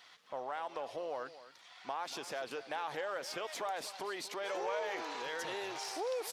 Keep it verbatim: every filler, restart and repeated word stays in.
around the horn. Mashas has it. Now Harris, he'll try his three straight away. There it is. Woo.